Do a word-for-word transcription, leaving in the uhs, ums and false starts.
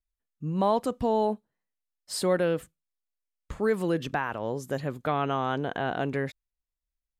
multiple sort of privilege battles that have gone on uh, under